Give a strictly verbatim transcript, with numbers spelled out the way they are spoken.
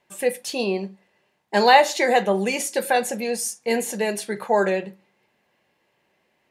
fifteen, and last year had the least defensive use incidents recorded